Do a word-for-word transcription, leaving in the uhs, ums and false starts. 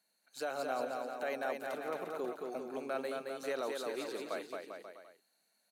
जाहोनाव दायना बुथारग्राफोरखौ हमग्लुंनानै जेलाव सोहैजोब्बाय।